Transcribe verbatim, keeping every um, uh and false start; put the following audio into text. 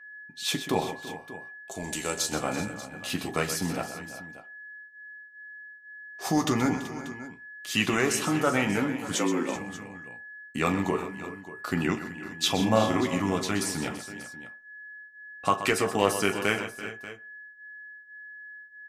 식도와 공기가 지나가는 기도가 있습니다. 후두는 기도의 상단에 있는 구조물로 연골, 근육, 점막으로 이루어져 있으며 밖에서 보았을 때